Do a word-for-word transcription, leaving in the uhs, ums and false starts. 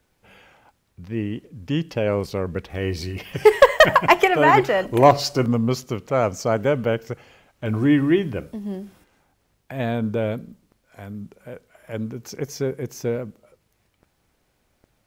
The details are a bit hazy. I can imagine. Lost in the mist of time. So I go back to, and reread them. Mm-hmm. And uh, and uh, and it's it's a it's a